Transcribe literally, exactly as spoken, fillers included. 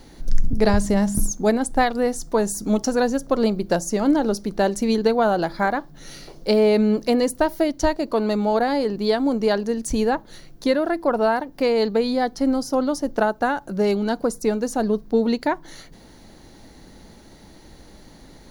Gracias. Buenas tardes. Pues muchas gracias por la invitación al Hospital Civil de Guadalajara. Eh, en esta fecha que conmemora el Día Mundial del SIDA, quiero recordar que el V I H no solo se trata de una cuestión de salud pública,